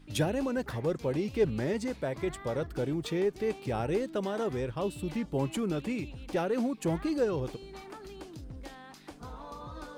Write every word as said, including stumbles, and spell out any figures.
જ્યારે મને ખબર પડી કે મેં જે પેકેજ પરત કર્યું છે તે ક્યારેય તમારા વેરહાઉસ સુધી પહોંચ્યું નથી, ત્યારે હું ચોંકી ગયો હતો.